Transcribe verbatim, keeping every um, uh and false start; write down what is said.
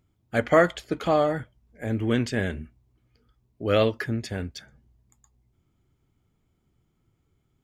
I parked the car and went in, well content.